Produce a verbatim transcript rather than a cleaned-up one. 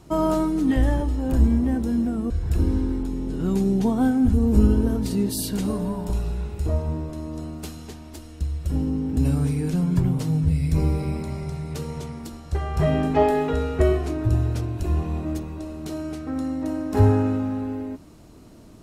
I'll never, never know the one who loves you so. No, you don't know me.